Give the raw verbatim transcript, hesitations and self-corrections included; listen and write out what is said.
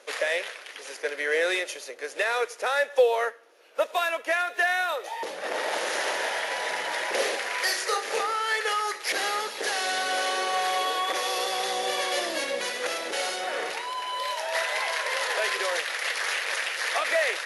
Okay? This is going to be really interesting because now it's time for the final countdown! It's the final countdown! Thank you, Dorian. Okay.